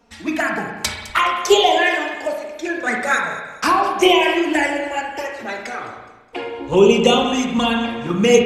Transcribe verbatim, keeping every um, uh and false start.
We got go. I'll kill a lion because it killed my cow. How dare you, lion man, touch my cow? Hold it down, big man. You make